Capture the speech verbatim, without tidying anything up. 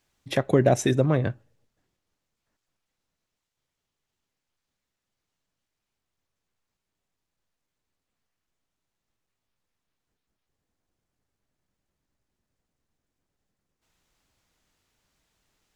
te acordar às seis da manhã.